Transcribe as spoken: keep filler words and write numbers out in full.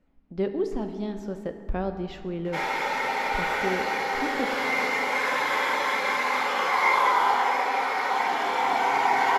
De où ça vient, ça, cette peur d'échouer-là? Parce que quand